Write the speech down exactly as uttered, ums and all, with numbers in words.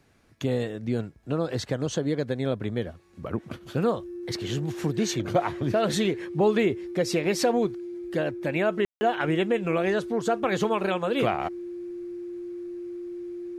que diuen, no, no, és que no sabia que tenia la primera. Bueno. No, no, és que això és fortíssim. Clar. O sigui, vol dir que si hagués sabut que tenia la primera, evidentment no l'hagués expulsat perquè som el Real Madrid. Clar.